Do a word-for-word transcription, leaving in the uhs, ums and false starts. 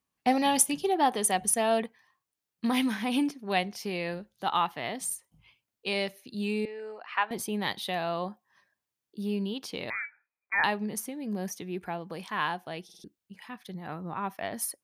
And when I was thinking about this episode, my mind went to The Office. If you haven't seen that show, you need to. I'm assuming most of you probably have, like, y you have to know The Office.